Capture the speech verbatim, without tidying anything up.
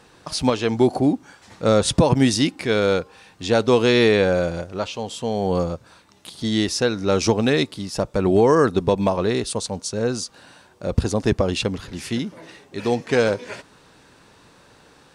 Moi j'aime beaucoup. Euh, sport musique, euh, j'ai adoré euh, la chanson euh, qui est celle de la journée, qui s'appelle War de Bob Marley, soixante-seize, euh, présentée par Hicham El Khalifi. Et donc... Euh,